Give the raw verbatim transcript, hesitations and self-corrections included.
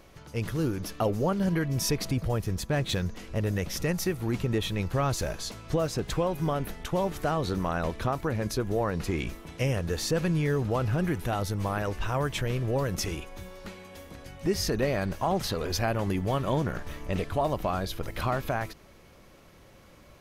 Includes a one hundred sixty point inspection and an extensive reconditioning process, plus a twelve month, twelve thousand mile comprehensive warranty and a seven year, one hundred thousand mile powertrain warranty. This sedan also has had only one owner and it qualifies for the Carfax